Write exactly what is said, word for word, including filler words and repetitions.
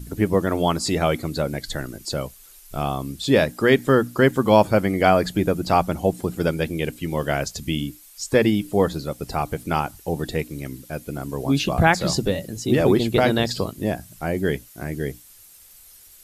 people are going to want to see how he comes out next tournament. So, um, so yeah, great for great for golf having a guy like Spieth up the top, and hopefully for them they can get a few more guys to be steady forces up the top, if not overtaking him at the number one spot. We should spot, practice so. a bit and see yeah, if we, we can get practice. the next one. Yeah, I agree. I agree.